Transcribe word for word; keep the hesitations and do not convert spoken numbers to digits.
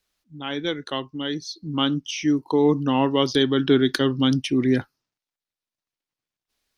Neither recognized Manchukuo nor was able to recover Manchuria.